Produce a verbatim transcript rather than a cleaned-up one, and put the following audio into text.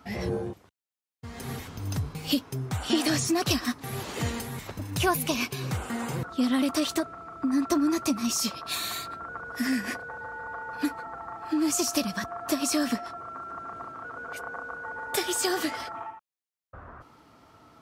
い移動しなきゃ。京介、やられた人なんともなってないし、うん、無視してれば大丈夫。大丈夫。